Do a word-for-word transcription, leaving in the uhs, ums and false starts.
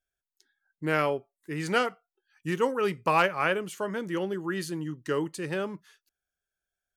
Now, he's not, you don't really buy items from him. The only reason you go to him